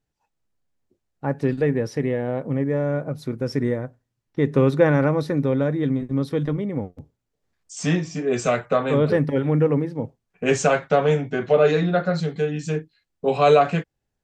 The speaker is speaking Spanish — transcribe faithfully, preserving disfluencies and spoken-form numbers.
Ah, entonces la idea sería, una idea absurda sería que todos ganáramos en dólar y el mismo sueldo mínimo. Sí, sí, Todos exactamente. en todo el mundo lo mismo. Exactamente. Por ahí hay una canción que dice, ojalá que